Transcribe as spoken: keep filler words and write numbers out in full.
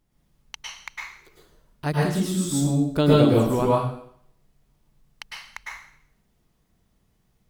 Aki susu kang gafluah.